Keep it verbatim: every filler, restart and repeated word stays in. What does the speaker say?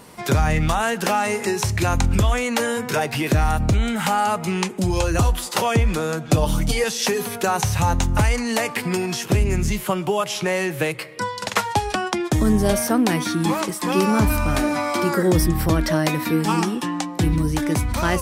Drei mal drei ist glatt neune. Drei Piraten haben Urlaubsträume. Doch ihr Schiff, das hat ein Leck. Nun springen sie von Bord schnell weg. Unser Songarchiv ist GEMA-frei. Die großen Vorteile für Sie: die Musik ist preiswert.